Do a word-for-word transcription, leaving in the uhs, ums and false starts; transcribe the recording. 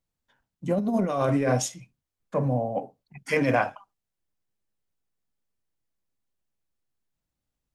Yo no lo haría así, como general.